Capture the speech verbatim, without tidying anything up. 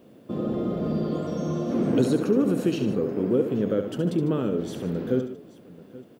As the crew of a fishing boat were working about twenty miles from the coast,